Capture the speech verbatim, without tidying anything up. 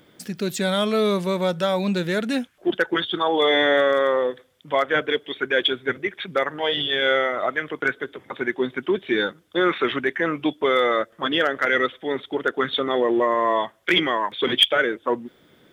Constituțională vă va da undă verde? Curtea Constituțională va avea dreptul să dea acest verdict, dar noi avem tot respectul față de Constituție, însă judecând după maniera în care a răspuns Curtea Constituțională la prima solicitare sau